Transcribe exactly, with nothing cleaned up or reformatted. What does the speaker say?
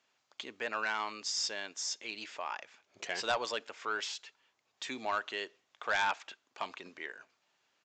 been around since eighty-five. Okay. So that was like the first to market craft pumpkin beer.